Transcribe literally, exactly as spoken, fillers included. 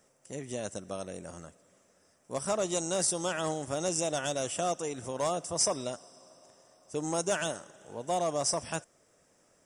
كيف جاءت البغلة إلى هناك؟ وخرج الناس معه فنزل على شاطئ الفرات فصلى، ثم دعا وضرب صفحة